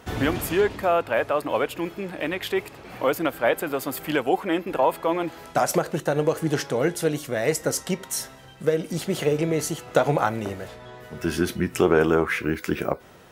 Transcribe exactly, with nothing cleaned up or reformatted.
Wir haben ca. dreitausend Arbeitsstunden eingesteckt. Alles in der Freizeit, da sind viele Wochenenden draufgegangen. Das macht mich dann aber auch wieder stolz, weil ich weiß, das gibt's, weil ich mich regelmäßig darum annehme. Und das ist mittlerweile auch schriftlich ab.